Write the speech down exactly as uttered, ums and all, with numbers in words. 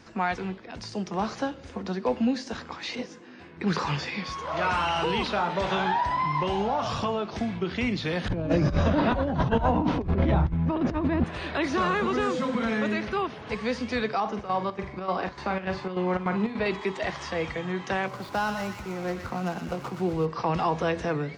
Maar toen ik stond te wachten voordat ik op moest, dacht ik, oh shit, ik moet gewoon als eerst. Ja, Lisa, wat een belachelijk goed begin, zeg. Ongelooflijk, ja. Ik vond het zo vet. En ik zei helemaal zo, wat echt tof. Ik wist natuurlijk altijd al dat ik wel echt zangeres wilde worden, maar nu weet ik het echt zeker. Nu ik daar heb gestaan één keer, weet ik gewoon, nou, dat gevoel wil ik gewoon altijd hebben.